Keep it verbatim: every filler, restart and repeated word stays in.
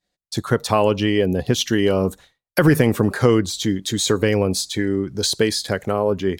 to cryptology and the history of everything from codes to to surveillance to the space technology.